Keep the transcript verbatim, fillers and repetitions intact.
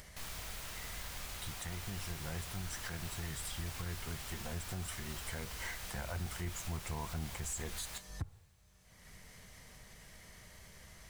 Die technische Leistungsgrenze ist hierbei durch die Leistungsfähigkeit der Antriebsmotoren gesetzt.